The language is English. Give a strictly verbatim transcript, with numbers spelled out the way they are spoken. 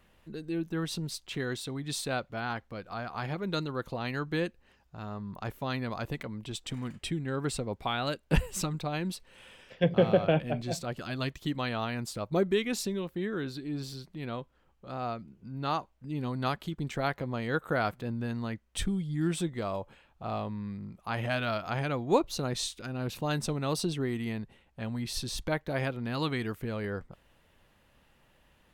There, there were some chairs, so we just sat back. But I, I haven't done the recliner bit. Um, I find I think I'm just too too nervous of a pilot sometimes, uh, and just I, I like to keep my eye on stuff. My biggest single fear is is you know uh, not you know not keeping track of my aircraft. And then like two years ago, um, I had a I had a whoops, and I and I was flying someone else's Radian, and we suspect I had an elevator failure.